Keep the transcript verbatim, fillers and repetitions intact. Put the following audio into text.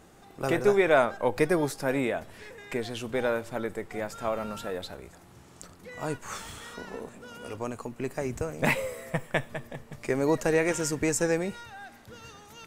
La ¿Qué verdad. te hubiera, o qué te gustaría que se supiera de Zalete que hasta ahora no se haya sabido? Ay, pues, me lo pones complicadito, ¿eh? ¿Qué me gustaría que se supiese de mí?